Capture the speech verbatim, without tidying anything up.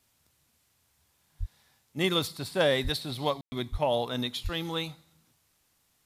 Needless to say, this is what we would call an extremely